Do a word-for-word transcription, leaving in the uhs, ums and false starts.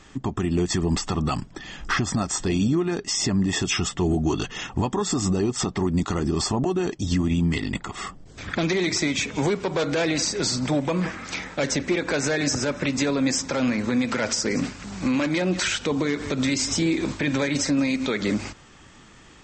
по прилете в Амстердам. шестнадцатого июля семьдесят шестого года. Вопросы задает сотрудник «Радио Свобода» Юрий Мельников. Андрей Алексеевич, вы пободались с дубом, а теперь оказались за пределами страны, в эмиграции. Момент, чтобы подвести предварительные итоги.